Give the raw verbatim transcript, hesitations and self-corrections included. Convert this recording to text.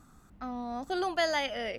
อ๋อคุณลุงเป็นอะไรเอ่ย